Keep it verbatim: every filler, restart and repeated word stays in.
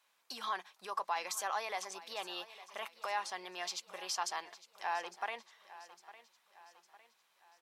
ihan joka paikassa. Siellä ajelee sellaisia pieniä rekkoja. Sen nimi on siis Brisasen ää, limpparin.